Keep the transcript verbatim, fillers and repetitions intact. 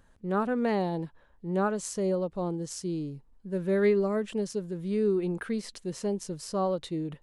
Not a man, not a sail upon the sea. The very largeness of the view increased the sense of solitude.